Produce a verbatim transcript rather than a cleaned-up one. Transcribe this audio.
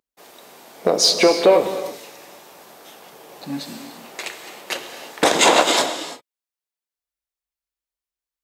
That's the job done. Awesome.